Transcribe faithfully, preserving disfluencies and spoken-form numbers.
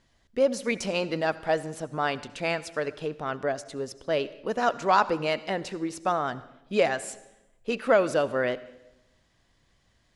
Bibbs retained enough presence of mind to transfer the capon breast to his plate without dropping it and to respond, "Yes, he crows over it."